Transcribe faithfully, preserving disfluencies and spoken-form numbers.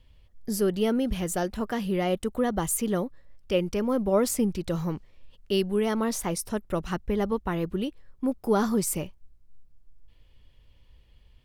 যদি আমি ভেজাল থকা হীৰা এটুকুৰা বাছি লওঁ তেন্তে মই বৰ চিন্তিত হ'ম। এইবোৰে আমাৰ স্বাস্থ্যত প্ৰভাৱ পেলাব পাৰে বুলি মোক কোৱা হৈছে।